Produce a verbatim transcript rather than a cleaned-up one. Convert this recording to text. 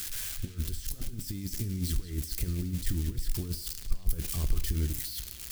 where discrepancies in these rates can lead to riskless profit opportunities.